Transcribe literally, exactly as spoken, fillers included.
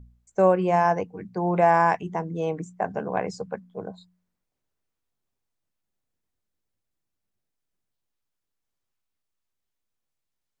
historia, de cultura y también visitando lugares súper chulos.